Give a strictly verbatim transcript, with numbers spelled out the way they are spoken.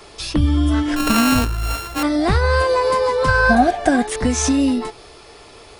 もっと美しい